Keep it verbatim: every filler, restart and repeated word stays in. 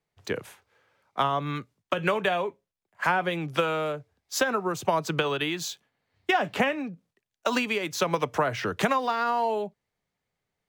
Um, but no doubt, having the center responsibilities, yeah, can alleviate some of the pressure, can allow